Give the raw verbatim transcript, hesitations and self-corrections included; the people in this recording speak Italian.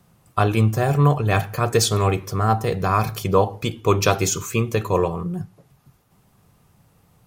All'interno le arcate sono ritmate da archi doppi poggiati su finte colonne.